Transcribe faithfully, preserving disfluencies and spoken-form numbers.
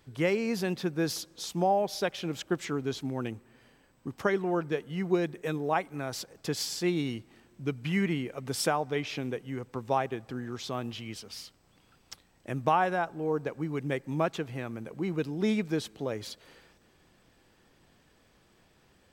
gaze into this small section of Scripture this morning. We pray, Lord, that you would enlighten us to see the beauty of the salvation that you have provided through your Son, Jesus. And by that, Lord, that we would make much of him and that we would leave this place